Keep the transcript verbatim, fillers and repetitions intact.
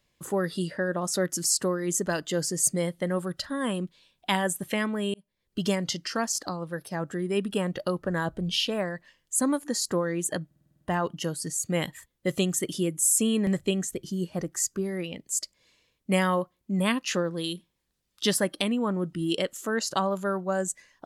for he heard all sorts of stories about Joseph Smith. And over time, as the family began to trust Oliver Cowdery, they began to open up and share some of the stories about Joseph Smith, the things that he had seen and the things that he had experienced. Now, naturally, just like anyone would be, at first Oliver was